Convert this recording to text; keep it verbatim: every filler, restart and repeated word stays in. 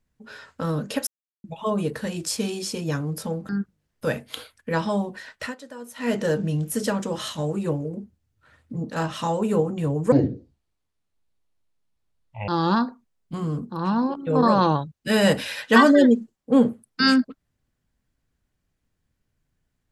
嗯，caps，然后也可以切一些洋葱，嗯，对，然后它这道菜的名字叫做蚝油，嗯呃蚝油牛肉，啊，嗯，蚝油牛肉，哦，对，然后呢它是，你嗯。你说。嗯，